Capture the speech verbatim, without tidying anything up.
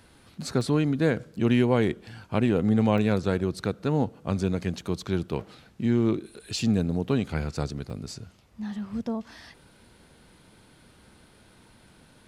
ですからそういう意味でより弱い、あるいは身の回りにある材料を使っても安全な建築を作れるという信念のもとに開発を始めたんです。なるほど。